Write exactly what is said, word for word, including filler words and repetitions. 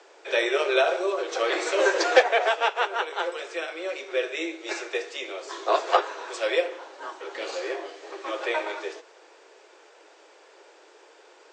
treinta y dos largo, el chorizo, por encima mío y perdí mis intestinos. ¿Lo sabía? No. ¿Pero qué no sabía? No tengo intestinos.